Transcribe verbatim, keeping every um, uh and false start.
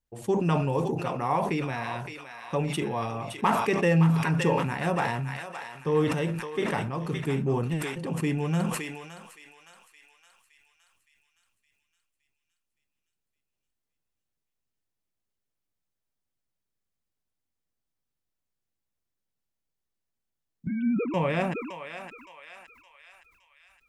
một phút nông nổi của cậu đó khi mà không chịu ờ, bắt cái tên ăn trộm này á bạn. Tôi thấy cái cảnh nó cực kỳ buồn nhé, trong phim luôn á. Rồi á.